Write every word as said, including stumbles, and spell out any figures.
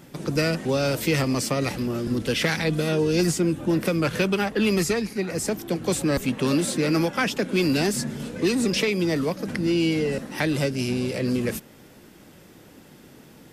وفيها مصالح متشعبة ويلزم تكون ثم خبرة اللي ما زالت للأسف تنقصنا في تونس، لأنه ما وقعش تكوين ناس ويلزم شيء من الوقت لحل هذه الملف.